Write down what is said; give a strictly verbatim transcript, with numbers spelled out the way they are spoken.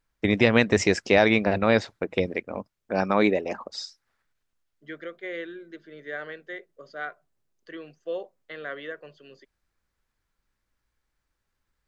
Definitivamente, si es que alguien ganó eso, fue Kendrick, ¿no? Ganó y de lejos. Yo creo que él definitivamente, o sea, triunfó en la vida con su música.